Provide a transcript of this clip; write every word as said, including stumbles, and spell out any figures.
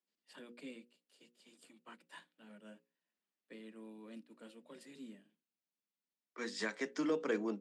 Es algo que, que, que, que impacta, la verdad. Pero en tu caso, ¿cuál sería? Pues ya que tú lo preguntas,